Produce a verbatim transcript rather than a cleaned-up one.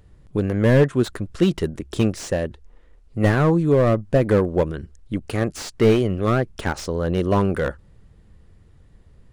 When the marriage was completed, the king said, "Now you are a beggar woman. You can't stay in my castle any longer."